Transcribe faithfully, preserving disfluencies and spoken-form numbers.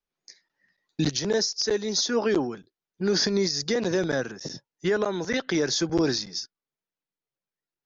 Leǧnas ttalin s uɣiwel, nutni zgan d amerret, yal amḍiq yers uburziz.